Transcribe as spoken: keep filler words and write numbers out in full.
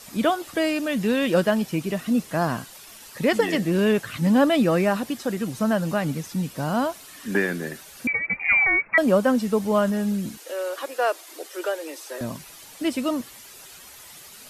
이런 프레임을 늘 여당이 제기를 하니까 그래서 네. 이제 늘 가능하면 여야 합의 처리를 우선하는 거 아니겠습니까? 네네. 여당 지도부와는 어, 합의가 뭐 불가능했어요. 근데 지금